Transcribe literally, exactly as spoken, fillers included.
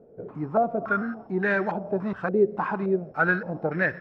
إضافة إلى واحد وثلاثين خلية تحريض على الإنترنت.